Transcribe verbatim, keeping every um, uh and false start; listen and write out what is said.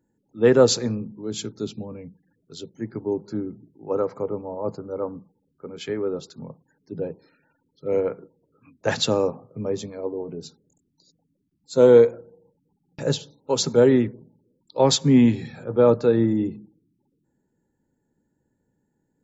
led us in worship this morning is applicable to what I've got in my heart and that I'm going to share with us tomorrow, today. So that's how amazing our Lord is. So as Pastor Barry asked me about a